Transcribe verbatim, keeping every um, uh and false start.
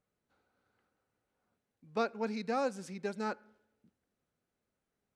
But what he does is he does not